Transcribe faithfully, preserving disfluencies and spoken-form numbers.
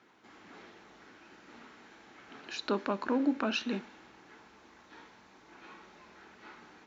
что по кругу пошли